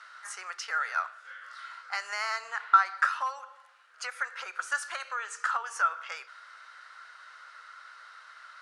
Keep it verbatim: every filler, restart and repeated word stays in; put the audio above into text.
material. And then I coat different papers. This paper is Kozo paper.